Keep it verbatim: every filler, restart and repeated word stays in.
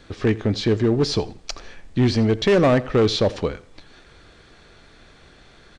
the frequency of your whistle using the T L I Crow software.